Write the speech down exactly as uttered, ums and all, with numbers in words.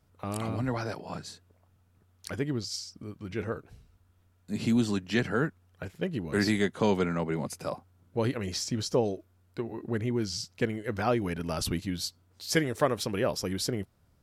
Uh, I wonder why that was. I think he was legit hurt. He was legit hurt? I think he was. Or did he get COVID and nobody wants to tell? Well, he, I mean, he, he was still, when he was getting evaluated last week, he was sitting in front of somebody else. Like he was sitting